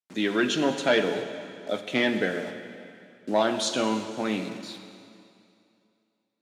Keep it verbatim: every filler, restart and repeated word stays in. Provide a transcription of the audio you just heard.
The original title of Canberra, Limestone Plains.